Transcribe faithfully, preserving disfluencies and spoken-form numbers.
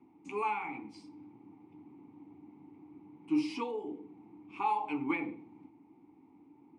lines to show how and when